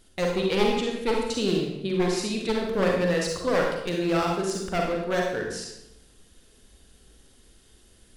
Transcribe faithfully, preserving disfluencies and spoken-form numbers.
At the age of fifteen, he received an appointment as clerk in the Office of Public Records.